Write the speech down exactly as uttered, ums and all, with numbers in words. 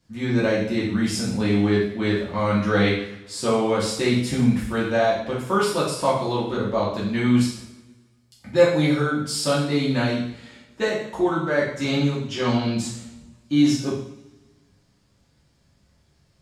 interview that I did recently with, with Andre, so uh, stay tuned for that. But first, let's talk a little bit about the news that we heard Sunday night, that quarterback Daniel Jones is a